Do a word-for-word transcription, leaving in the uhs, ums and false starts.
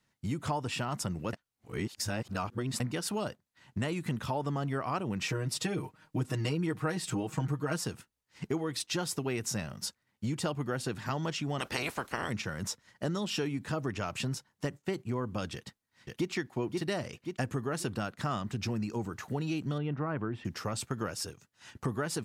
You call the shots on what we say, and guess what? Now you can call them on your auto insurance too with the Name Your Price tool from Progressive. It works just the way it sounds. You tell Progressive how much you want to pay for car insurance, and they'll show you coverage options that fit your budget. Get your quote today at Progressive dot com to join the over twenty-eight million drivers who trust Progressive. Progressive